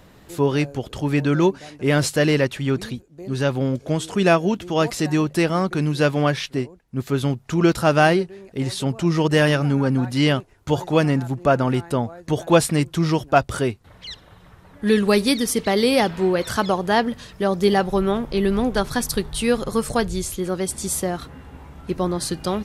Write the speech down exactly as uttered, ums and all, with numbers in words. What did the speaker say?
Forêt pour trouver de l'eau et installer la tuyauterie. Nous avons construit la route pour accéder au terrain que nous avons acheté. Nous faisons tout le travail et ils sont toujours derrière nous à nous dire « Pourquoi n'êtes-vous pas dans les temps? Pourquoi ce n'est toujours pas prêt ?» Le loyer de ces palais a beau être abordable, leur délabrement et le manque d'infrastructures refroidissent les investisseurs. Et pendant ce temps,